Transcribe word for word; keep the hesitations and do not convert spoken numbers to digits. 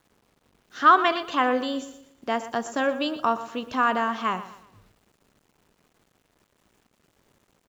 How many calories does a serving of fritada have?